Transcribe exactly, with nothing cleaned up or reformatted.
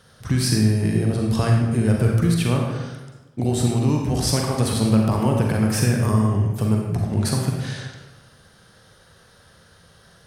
plus et Amazon Prime et Apple Plus, tu vois, grosso modo, pour cinquante à soixante balles par mois, t'as quand même accès à un... Enfin, même beaucoup moins que ça, en fait.